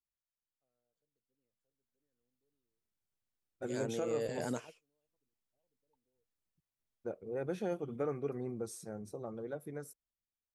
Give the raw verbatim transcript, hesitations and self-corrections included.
خرب الدنيا خرب الدنيا اليومين دول. اللي يعني مشرف انا مصر. حاسس ان هو هياخد هياخد البالون دور. لا يا باشا، ياخد البالون دور مين بس؟ يعني صلى على النبي، لا في ناس